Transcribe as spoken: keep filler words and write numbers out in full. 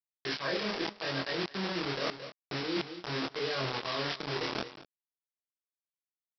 Entscheidung ist eine einzelne Minute, nicht ein eher moralischen Moment.